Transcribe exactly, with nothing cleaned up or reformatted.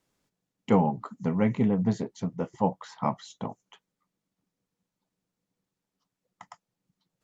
dog. The regular visits of the fox have stopped.